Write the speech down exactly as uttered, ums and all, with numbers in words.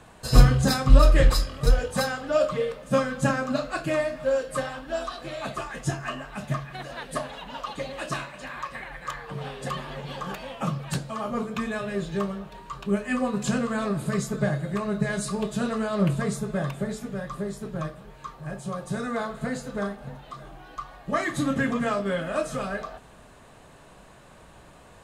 Third time looking, third time looking, third time looking, third time looking, third time looking, third time looking. What we're going to do now, ladies and gentlemen, we're going to everyone to turn around and face the back. If you're on the dance floor, turn around and face the back, face the back, face the back. That's right, turn around, face the back. Wave to the people down there, that's right.